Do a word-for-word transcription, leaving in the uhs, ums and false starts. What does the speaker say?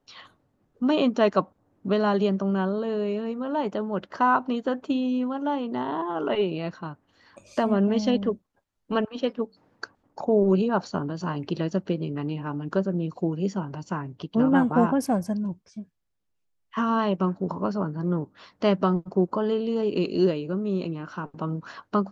ไม่เอนจอยกับเวลาเรียนตรงนั้นเลยเฮ้ยเมื่อไหร่จะหมดคาบนี้สักทีเมื่อไหร่นะอะไรอย่างเงี้ยค่ะแต่ใชมันไม่ใช่่ทุกมันไม่ใช่ทุกครูที่แบบสอนภาษาอังกฤษแล้วจะเป็นอย่างนั้นเนี่ยค่ะมันก็จะมีครูที่สอนภาษาอังกฤษโอ้ยบางครูแล้วแบบว่า ก็สอนสนุกใช่ใช่บางครูเขาก็สอนสนุกแต่บางครูก็เรื่อยๆเอื่อยๆก็มีอย่างเงี้ยค่ะบางบาง